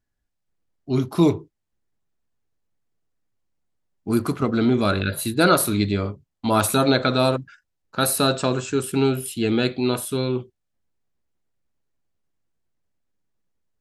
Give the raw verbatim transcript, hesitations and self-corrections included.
Uyku. Uyku problemi var ya. Sizde nasıl gidiyor? Maaşlar ne kadar? Kaç saat çalışıyorsunuz? Yemek nasıl?